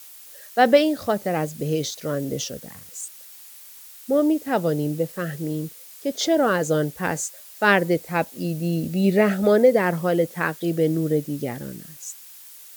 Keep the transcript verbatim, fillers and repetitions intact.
و به این خاطر از بهشت رانده شده است. ما می توانیم بفهمیم که چرا از آن پس فرد تبعیدی بی‌رحمانه در حال تعقیب نور دیگران است.